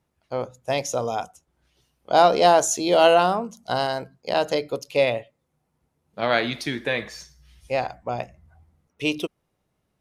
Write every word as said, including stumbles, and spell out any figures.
Oh, thanks a lot. Well, yeah, see you around and yeah, take good care. All right, you too. Thanks. Yeah, bye. P two.